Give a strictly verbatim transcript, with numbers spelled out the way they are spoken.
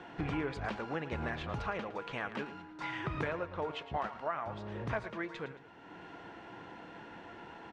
Two years after winning a national title with Cam Newton, Baylor coach Art Briles has agreed to an